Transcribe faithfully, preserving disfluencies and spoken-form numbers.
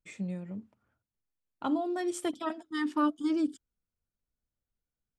düşünüyorum. Ama onlar işte kendi menfaatleri için